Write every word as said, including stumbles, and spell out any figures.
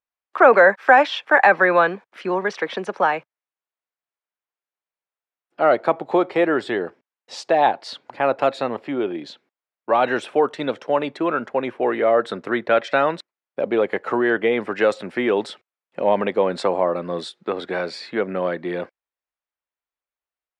Kroger, fresh for everyone. Fuel restrictions apply. All right, couple quick hitters here. Stats, kind of touched on a few of these. Rodgers, fourteen of twenty, two hundred twenty-four yards and three touchdowns. That'd be like a career game for Justin Fields. Oh, I'm going to go in so hard on those those guys. You have no idea.